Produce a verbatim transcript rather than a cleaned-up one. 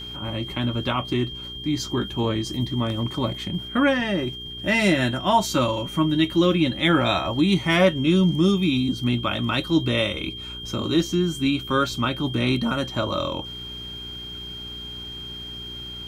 I kind of adopted these Squirt toys into my own collection. Hooray! And also, from the Nickelodeon era, we had new movies made by Michael Bay. So this is the first Michael Bay Donatello.